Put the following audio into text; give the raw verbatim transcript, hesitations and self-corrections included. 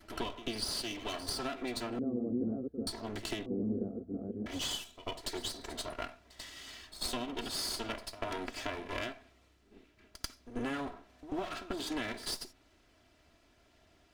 I've got E C one, so that means I know I'm going to sit on the keyboard without spot tips and things like that. So I'm going to select OK there. Now, what happens next